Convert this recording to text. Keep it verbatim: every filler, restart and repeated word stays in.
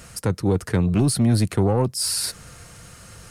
statuetkę Blues Music Awards